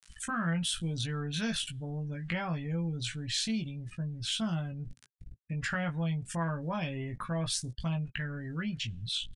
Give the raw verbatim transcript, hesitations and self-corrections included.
inference was irresistible that Gallia was receding from the Sun and traveling far away across the planetary regions.